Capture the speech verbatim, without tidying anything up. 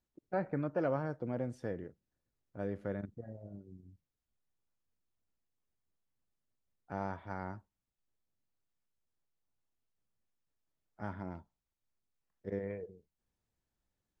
Sabes que no te la vas a tomar en serio. A diferencia. Ajá, ajá. Eh,